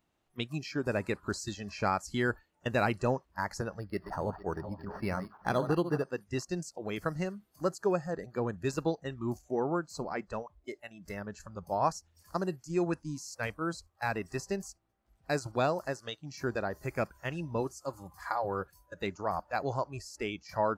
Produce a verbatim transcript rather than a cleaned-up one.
making sure that I get precision shots here and that I don't accidentally get teleported. You can see I'm at a little bit of a distance away from him. Let's go ahead and go invisible and move forward so I don't get any damage from the boss. I'm going to deal with these snipers at a distance, as well as making sure that I pick up any motes of power that they drop. That will help me stay charged